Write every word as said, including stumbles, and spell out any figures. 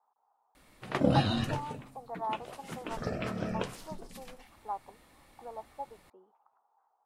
In the Raritan River, oxygen is stable, twelve degree.